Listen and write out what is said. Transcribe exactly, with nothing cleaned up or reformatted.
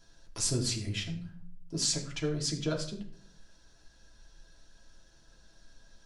association, the secretary suggested.